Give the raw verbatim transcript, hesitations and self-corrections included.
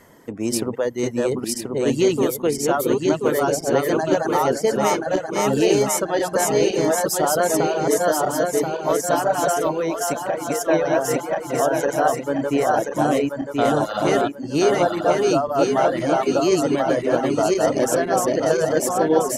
बीस रुपए दे दिए, ये उसको हिसाब रखना पड़ेगा। लेकिन अगर आखिर में ये समझता है कि मैं सारा और सारा वो एक सिक्का इसका एक सिक्का और हिसाब बनती है आत्मा है, फिर ये वाली बात ये बात है कि ये जिम्मेदारी है, ये ऐसा ना